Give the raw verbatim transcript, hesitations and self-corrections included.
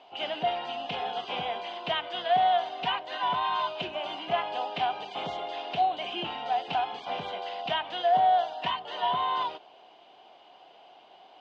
Can I make you well again? Doctor Love, Doctor Love, he ain't got no competition. Only he writes my prescription. Doctor Love, Doctor Love.